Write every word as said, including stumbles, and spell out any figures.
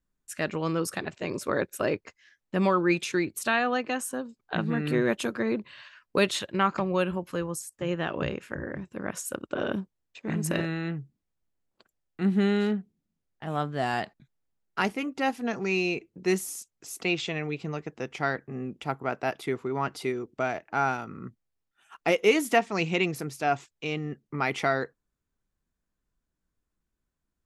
schedule and those kind of things, where it's like the more retreat style, I guess, of, of mm-hmm. Mercury retrograde, which, knock on wood, hopefully will stay that way for the rest of the transit. Mm-hmm. Mm-hmm. I love that. I think definitely this station, and we can look at the chart and talk about that too if we want to, but um, it is definitely hitting some stuff in my chart